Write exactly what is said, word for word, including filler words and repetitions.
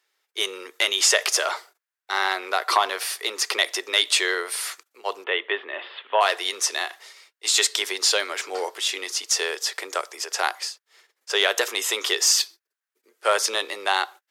in any sector. And that kind of interconnected nature of modern day business via the internet is just giving so much more opportunity to, to conduct these attacks. So yeah, I definitely think it's pertinent in that